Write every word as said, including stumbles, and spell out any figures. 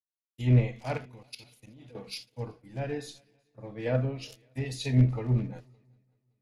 Tiene arcos sostenidos por pilares rodeados de semicolumnas.